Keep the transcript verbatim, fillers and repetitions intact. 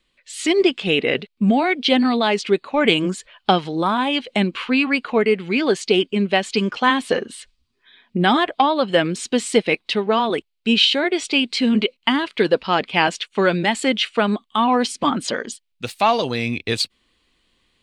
syndicated more generalized recordings of live and pre-recorded real estate investing classes. Not all of them specific to Raleigh. Be sure to stay tuned after the podcast for a message from our sponsors. The following is